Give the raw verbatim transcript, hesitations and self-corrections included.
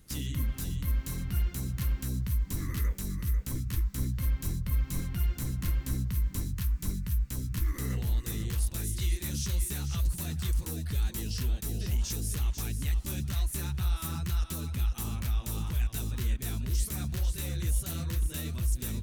Он ее спасти решился, обхватив руками жопу. Три часа поднять пытался, а она только орала. В это время муж с работы лесорубной восвернулся.